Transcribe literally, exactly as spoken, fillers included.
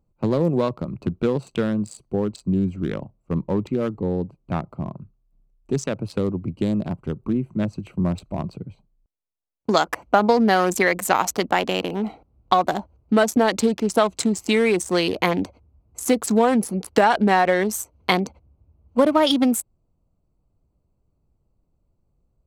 Hello and welcome to Bill Stern's Sports Newsreel from O T R gold dot com. This episode will begin after a brief message from our sponsors. Look, Bumble knows you're exhausted by dating. All the must not take yourself too seriously and six one since that matters and what do I even...